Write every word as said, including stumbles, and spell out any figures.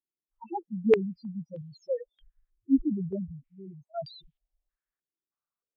I have to do a little bit of research into the death of William Ashton.